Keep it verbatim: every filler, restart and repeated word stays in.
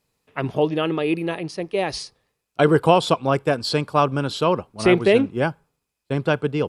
I'm holding on to my eighty-nine cent gas. I recall something like that in Saint Cloud, Minnesota. When Same I was thing? In, yeah. Same type of deal.